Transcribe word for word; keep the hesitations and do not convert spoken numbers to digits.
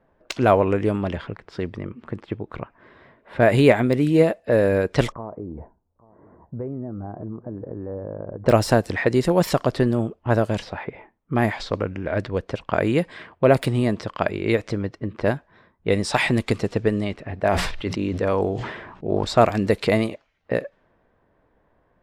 لا والله اليوم ما لي خلق تصيبني، ممكن تجي بكرة. فهي عملية تلقائية، بينما الدراسات الحديثة وثقت أنه هذا غير صحيح، ما يحصل العدوى التلقائية، ولكن هي انتقائية. يعتمد أنت، يعني صح أنك أنت تبنيت أهداف جديدة و... وصار عندك يعني